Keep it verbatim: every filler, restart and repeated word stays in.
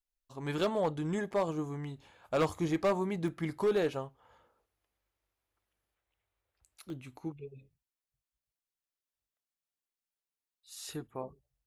Mais vraiment, de nulle part je vomis. Alors que j'ai pas vomi depuis le collège, hein. Et du coup, ben, je sais pas.